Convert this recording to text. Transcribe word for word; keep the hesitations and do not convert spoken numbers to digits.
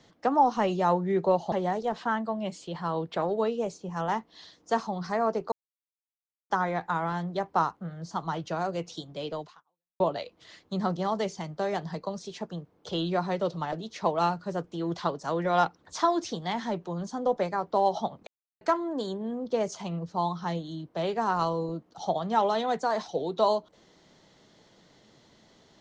咁我係有遇過，係有一日返工嘅時候，早會嘅時候咧，隻熊喺我哋公大約 around 一百五十米左右嘅田地度跑過嚟，然後見我哋成堆人喺公司出邊企咗喺度，同埋有啲嘈啦，佢就掉頭走咗啦。秋田咧係本身都比較多熊嘅，今年嘅情況係比較罕有啦，因為真係好多。